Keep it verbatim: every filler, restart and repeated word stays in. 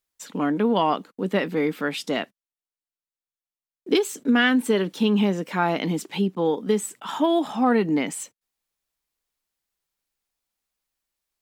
learn to walk with that very first step. This mindset of King Hezekiah and his people, this wholeheartedness,